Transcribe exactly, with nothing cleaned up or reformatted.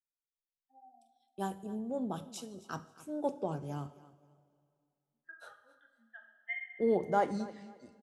어. 야, 잇몸 잇몸 맞추면 맞춤 아픈 것도 아니야. 미쳤다. 그것도 진짜 아픈데? 어, 나 이 이